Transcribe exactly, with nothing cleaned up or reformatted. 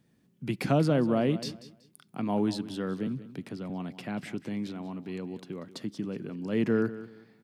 Because I write, I'm always observing because I want to capture things and I want to be able to articulate them later.